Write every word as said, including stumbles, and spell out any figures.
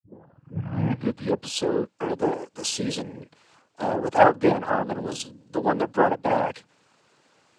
So the, the season, uh, without being harmless, the one that brought it back.